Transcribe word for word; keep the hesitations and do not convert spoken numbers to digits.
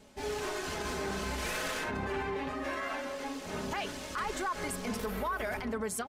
Hey, I dropped this into the water and the result